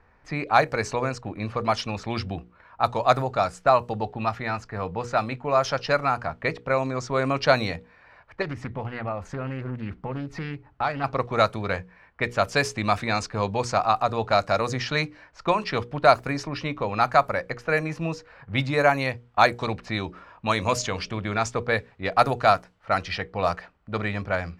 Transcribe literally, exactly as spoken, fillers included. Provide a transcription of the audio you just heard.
aj pre Slovenskú informačnú službu. Ako advokát stal po boku mafiánskeho bossa Mikuláša Černáka, keď prelomil svoje mlčanie. Vtedy si pohneval silných ľudí v polícii aj na prokuratúre. Keď sa cesty mafiánskeho bossa a advokáta rozišli, skončil v putách príslušníkov NAKA pre extrémizmus, vydieranie aj korupciu. Mojím hosťom v štúdiu Na stope je advokát František Polák. Dobrý deň prajem.